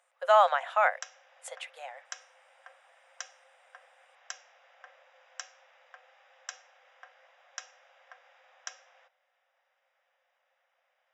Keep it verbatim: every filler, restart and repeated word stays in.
With all my heart, said Tregear.